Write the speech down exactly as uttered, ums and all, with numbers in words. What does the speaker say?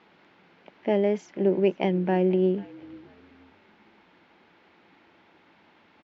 Felice, Ludwig and Bailee.